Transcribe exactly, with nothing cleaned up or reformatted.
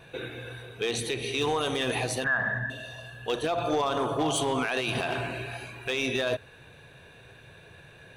ويستكثرون من الحسنات وتقوى نفوسهم عليها، فإذا